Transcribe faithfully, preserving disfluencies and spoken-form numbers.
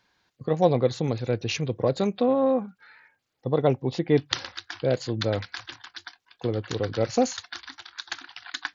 Mikrofono garsumas yra ties šimtu procentų. Dabar galite klausyti, kaip persida klaviatūros garsas.